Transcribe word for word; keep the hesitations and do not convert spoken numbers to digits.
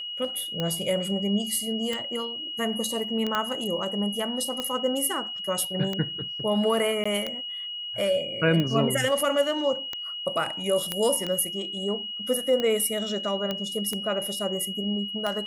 pronto, nós éramos muito amigos e um dia ele veio-me com a história que me amava e eu, ah, também te amo, mas estava a falar de amizade, porque eu acho que para mim o amor é, é, a amizade é uma forma de amor. Opa, e ele revelou-se, não sei o quê, e eu depois até andei assim a rejeitá-lo durante uns tempos e um bocado afastada e a sentir-me incomodada